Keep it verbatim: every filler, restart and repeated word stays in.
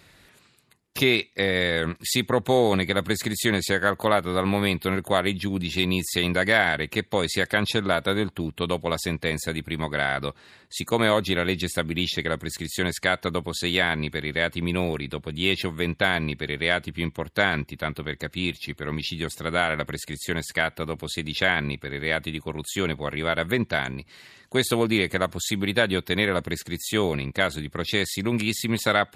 che eh, si propone che la prescrizione sia calcolata dal momento nel quale il giudice inizia a indagare, che poi sia cancellata del tutto dopo la sentenza di primo grado. Siccome oggi la legge stabilisce che la prescrizione scatta dopo sei anni per i reati minori, dopo dieci o venti anni per i reati più importanti, tanto per capirci, per omicidio stradale la prescrizione scatta dopo sedici anni, per i reati di corruzione può arrivare a venti anni, questo vuol dire che la possibilità di ottenere la prescrizione in caso di processi lunghissimi sarà